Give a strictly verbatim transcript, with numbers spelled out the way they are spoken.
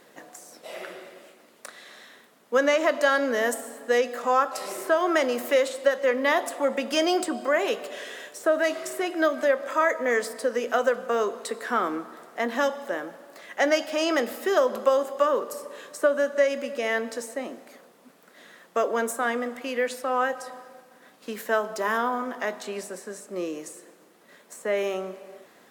When they had done this, they caught so many fish that their nets were beginning to break. So they signaled their partners to the other boat to come and help them. And they came and filled both boats, so that they began to sink. But when Simon Peter saw it, he fell down at Jesus' knees, saying,